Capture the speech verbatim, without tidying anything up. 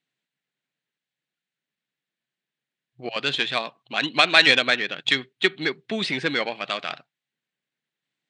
我的学校蛮蛮蛮远的，蛮远的，就就没有步行是没有办法到达的。